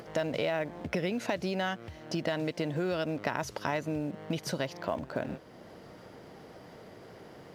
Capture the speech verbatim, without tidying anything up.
dann eher Geringverdiener, die dann mit den höheren Gaspreisen nicht zurechtkommen können.